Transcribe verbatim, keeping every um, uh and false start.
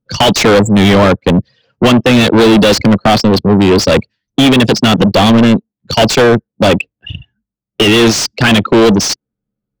culture of New York. And one thing that really does come across in this movie is, like, even if it's not the dominant culture, like, it is kind of cool to